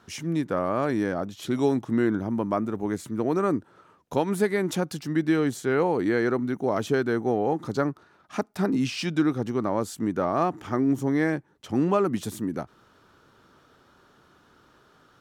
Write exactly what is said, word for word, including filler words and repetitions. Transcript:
쉽니다. 예, 아주 즐거운 금요일을 한번 만들어 보겠습니다. 오늘은 검색엔 차트 준비되어 있어요. 예, 여러분들 꼭 아셔야 되고 가장 핫한 이슈들을 가지고 나왔습니다. 방송에 정말로 미쳤습니다.